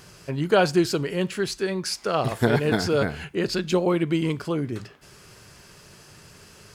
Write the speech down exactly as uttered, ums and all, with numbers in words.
And you guys do some interesting stuff, and it's a, it's a joy to be included.